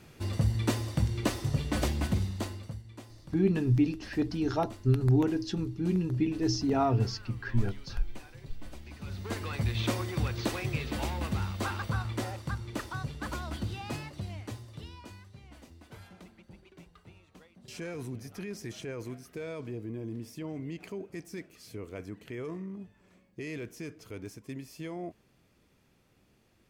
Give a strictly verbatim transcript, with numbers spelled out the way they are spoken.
Bühnenbild für die Ratten wurde zum Bühnenbild des Jahres gekürt. Chères auditrices et chers auditeurs, bienvenue à l'émission Micro-éthique sur Radio Créum. Et le titre de cette émission,